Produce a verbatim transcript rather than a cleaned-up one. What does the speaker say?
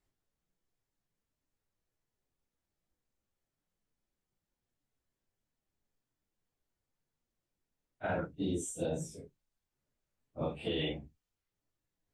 Artistas. Ok.